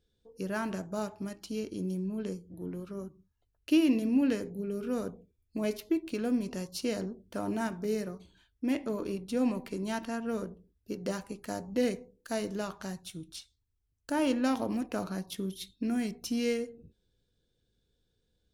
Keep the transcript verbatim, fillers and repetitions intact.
i roundabout ma tye i Nimule Gulu Road. Ki i Nimule Gulu Road, ngwec pi kilomita acel taun abiro me o i Jomo Kenyatta Road pi dakika adek ka ilok ka acuc. Ka iloko mutoka acuc no itye